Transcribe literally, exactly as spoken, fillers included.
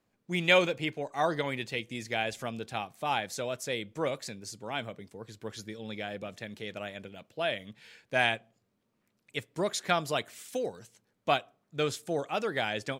we know that people are going to take these guys from the top five. So let's say Brooks, and this is where I'm hoping for, because Brooks is the only guy above ten K that I ended up playing, that if Brooks comes like fourth, but those four other guys don't